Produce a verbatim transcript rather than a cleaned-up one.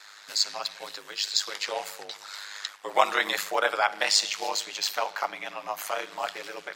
It's a nice point at which to switch off, or we're wondering if whatever that message was we just felt coming in on our phone might be a little bit